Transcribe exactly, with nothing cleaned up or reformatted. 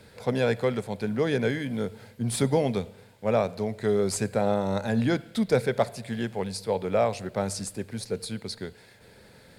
première école de Fontainebleau, il y en a eu une, une seconde. Voilà, donc euh, c'est un, un lieu tout à fait particulier pour l'histoire de l'art. Je ne vais pas insister plus là-dessus parce que